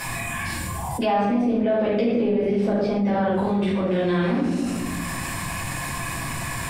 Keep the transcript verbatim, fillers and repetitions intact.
గ్యాస్ని సిమ్లో పెట్టి త్రీ విజిల్స్ వచ్చేంత వరకు ఉంచుకుంటున్నాను.